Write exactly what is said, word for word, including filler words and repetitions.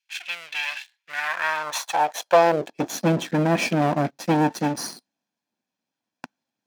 India now aims to expand its international activities.